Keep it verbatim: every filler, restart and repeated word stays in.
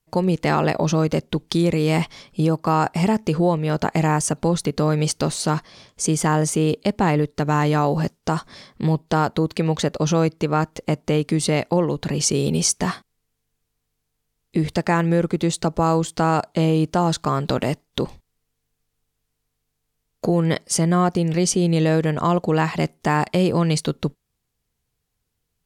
komitealle osoitettu kirje, joka herätti huomiota eräässä postitoimistossa, sisälsi epäilyttävää jauhetta, mutta tutkimukset osoittivat, ettei kyse ollut risiinistä. Yhtäkään myrkytystapausta ei taaskaan todettu. Kun senaatin risiinilöydön alkulähdettä ei onnistuttu